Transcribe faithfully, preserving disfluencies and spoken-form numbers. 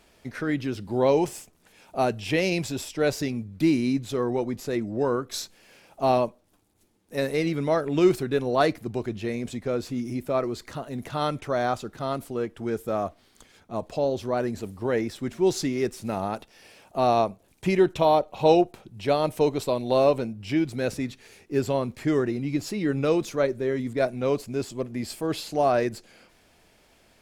encourages growth. Uh, James is stressing deeds, or what we'd say works. Uh, and, and even Martin Luther didn't like the book of James because he, he thought it was con- in contrast or conflict with uh, uh, Paul's writings of grace, which we'll see it's not. Uh, Peter taught hope, John focused on love, and Jude's message is on purity. And you can see your notes right there. You've got notes, and this is what these first slides